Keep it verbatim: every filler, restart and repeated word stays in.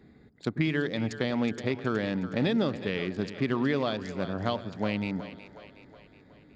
So Peter and his family take her in, and in those days, as Peter realizes that her health is waning,